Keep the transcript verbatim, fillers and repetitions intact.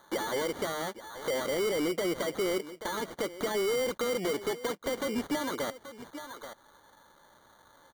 यावरच्या foreign रेमिटन्साचेर पाच टक्क्या वयर कर भरचो पडटा तो दिसला म्हाका.